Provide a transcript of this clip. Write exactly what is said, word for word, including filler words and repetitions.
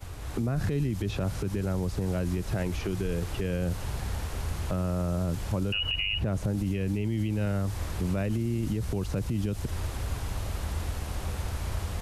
من خیلی به شخص دلم واسه این قضیه تنگ شده که حالا که اصلا دیگه نمیبینم، ولی یه فرصتی ایجاد